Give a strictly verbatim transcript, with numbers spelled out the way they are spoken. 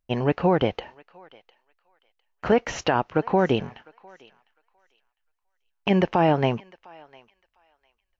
being recorded. Click Stop Recording. In the file name